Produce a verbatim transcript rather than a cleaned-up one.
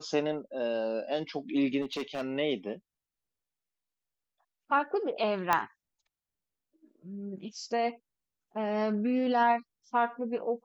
senin e, en çok ilgini çeken neydi? Farklı bir evren. Hmm, İşte e, büyüler, farklı bir ok